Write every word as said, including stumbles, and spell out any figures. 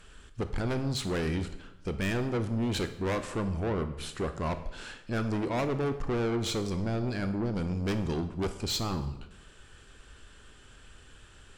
The pennons waved, the band of music brought from Horeb struck up, and the audible prayers of the men and women mingled with the sound.